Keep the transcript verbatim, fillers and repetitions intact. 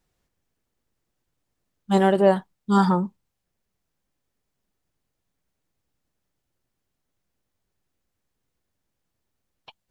Menor de edad. Ajá.